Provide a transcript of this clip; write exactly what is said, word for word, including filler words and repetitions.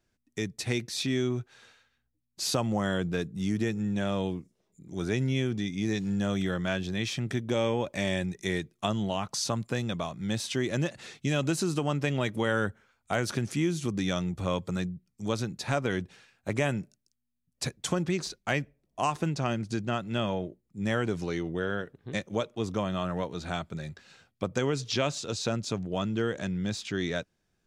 it takes you somewhere that you didn't know was in you, that you didn't know your imagination could go, and it unlocks something about mystery. And, th- you know, this is the one thing like where I was confused with the young Pope and I wasn't tethered. Again, t- Twin Peaks, I oftentimes did not know narratively where mm-hmm. what was going on or what was happening. But there was just a sense of wonder and mystery at